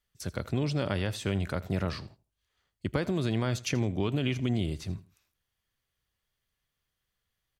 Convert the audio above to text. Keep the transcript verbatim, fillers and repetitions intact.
как нужно, а я все никак не рожу. И поэтому занимаюсь чем угодно, лишь бы не этим.